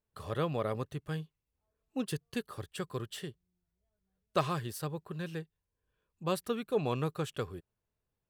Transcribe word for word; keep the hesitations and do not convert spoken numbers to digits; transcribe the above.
ଘର ମରାମତି ପାଇଁ ମୁଁ ଯେତେ ଖର୍ଚ୍ଚ କରୁଛି, ତାହା ହିସାବକୁ ନେଲେ ବାସ୍ତବିକ ମନକଷ୍ଟ ହୁଏ।